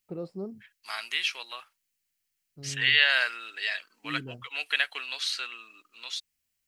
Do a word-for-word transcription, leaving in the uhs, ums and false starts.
كده اصلا. ما عنديش والله. بس امم. هي ال... يعني بقول لك تقيلة. ممكن ممكن اكل نص ال... نص